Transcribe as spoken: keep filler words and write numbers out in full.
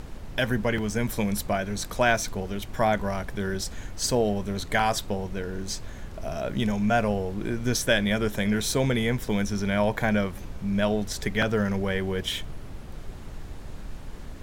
everybody was influenced by. There's classical, there's prog rock, there's soul, there's gospel, there's uh, you know, metal, this, that, and the other thing. There's so many influences, and it all kind of melds together in a way which